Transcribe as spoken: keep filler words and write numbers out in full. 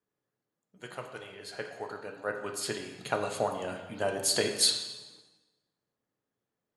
The company is headquartered in Redwood City, California, United States.